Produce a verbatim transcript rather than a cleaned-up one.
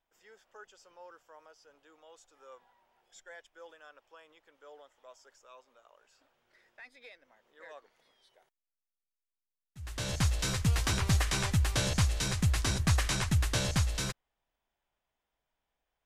If you purchase a motor from us and do most of the scratch building on the plane, you can build one for about six thousand dollars. Thanks again, Mark. You're welcome. Scott.